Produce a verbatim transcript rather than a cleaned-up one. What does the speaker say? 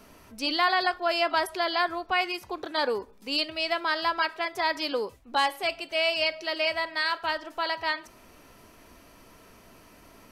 జిల్లాలకు పోయే బస్సులలో రూపాయి తీసుకుంటున్నారు. దీని మీద మళ్ళా మట్లం ఛార్జీలు. బస్ ఎక్కితే ఎట్లా లేదన్నా పది రూపాయల కాంచి